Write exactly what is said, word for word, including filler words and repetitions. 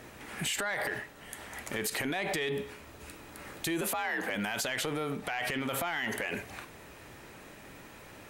striker. It's connected to the firing pin. That's actually the back end of the firing pin.